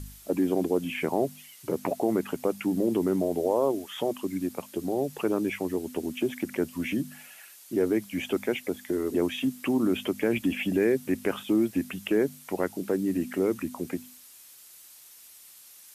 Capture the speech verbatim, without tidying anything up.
à des endroits différents, ben pourquoi on ne mettrait pas tout le monde au même endroit, au centre du département, près d'un échangeur autoroutier, ce qui est le cas de Vougy, et avec du stockage, parce qu'il y a aussi tout le stockage des filets, des perceuses, des piquets, pour accompagner les clubs, les compétitions.